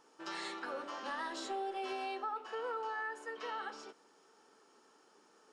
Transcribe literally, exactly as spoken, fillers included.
この場所で僕は過ごした